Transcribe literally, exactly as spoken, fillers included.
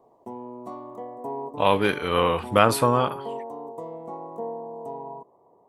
Abi e, ben sana